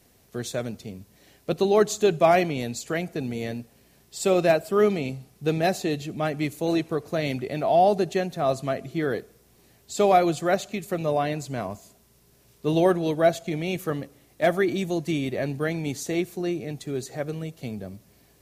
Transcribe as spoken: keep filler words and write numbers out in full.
Verse seventeen. But the Lord stood by me and strengthened me, and so that through me the message might be fully proclaimed, and all the Gentiles might hear it. So I was rescued from the lion's mouth. The Lord will rescue me from every evil deed and bring me safely into his heavenly kingdom.